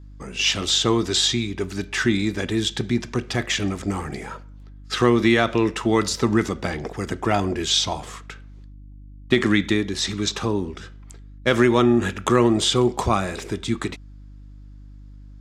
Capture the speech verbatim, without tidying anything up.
shall sow the seed of the tree that is to be the protection of Narnia. Throw the apple towards the riverbank where the ground is soft. Diggory did as he was told. Everyone had grown so quiet that you could